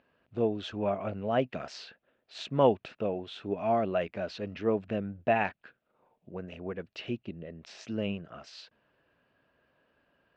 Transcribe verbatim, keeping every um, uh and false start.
those who are unlike us, smote those who are like us, and drove them back when they would have taken and slain us.